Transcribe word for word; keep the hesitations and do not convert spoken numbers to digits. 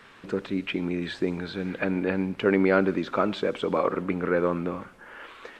teaching me these things and, and, and turning me on to these concepts about being redondo.